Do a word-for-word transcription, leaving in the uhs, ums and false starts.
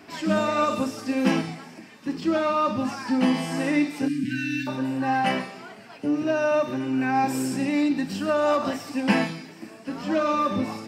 Trouble still, the trouble still sings to love and I, love and I sing the trouble still, the trouble still.